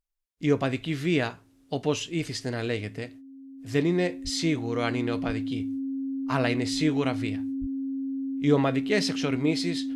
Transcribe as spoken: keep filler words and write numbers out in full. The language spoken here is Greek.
Η οπαδική βία, όπως ήθιστε να λέγεται, δεν είναι σίγουρο αν είναι οπαδική, αλλά είναι σίγουρα βία. Οι ομαδικές εξορμήσεις